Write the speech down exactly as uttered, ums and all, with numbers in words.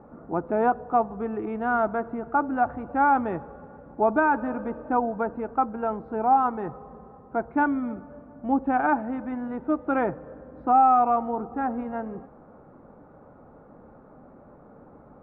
وتيقظ بالإنابة قبل ختامه، وبادر بالتوبة قبل انصرامه، فكم متأهب لفطره صار مرتهنا